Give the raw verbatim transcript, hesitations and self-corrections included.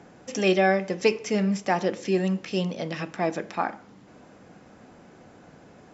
Later, the victim started feeling pain in her private part.